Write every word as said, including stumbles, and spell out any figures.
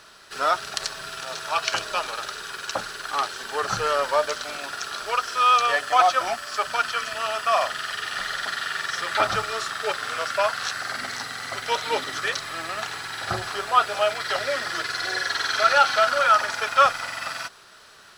Da? Action camera. A, și vor să vadă cum... Vor să facem, să facem, da, să facem un spot din ăsta cu tot lotul, știi? Uh-huh. Cu filmat de mai multe unghiuri, cu căreașa noi amestecat.